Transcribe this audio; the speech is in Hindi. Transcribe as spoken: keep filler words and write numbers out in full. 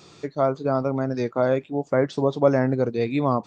ख्याल से जहां तक मैंने देखा है कि वो फ्लाइट सुबह सुबह लैंड कर जाएगी वहां